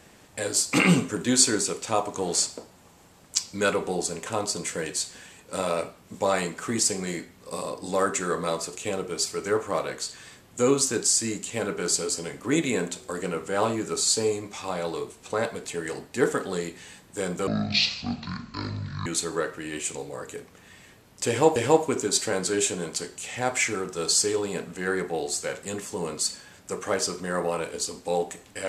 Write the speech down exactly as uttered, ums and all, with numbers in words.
as producers of topicals, medibles, and concentrates, uh, buy increasingly uh, larger amounts of cannabis for their products, those that see cannabis as an ingredient are going to value the same pile of plant material differently than those for the end user recreational market. To help, to help with this transition and to capture the salient variables that influence the price of marijuana as a bulk